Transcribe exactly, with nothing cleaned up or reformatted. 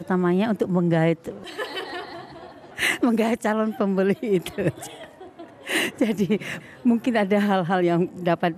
Pertamanya untuk menggait menggait calon pembeli itu. Jadi mungkin ada hal-hal yang dapat